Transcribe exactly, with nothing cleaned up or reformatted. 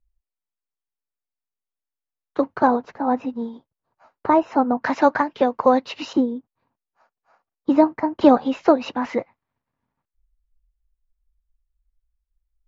Docker を使わずに Python の仮想環境を構築し、依存関係をインストールします。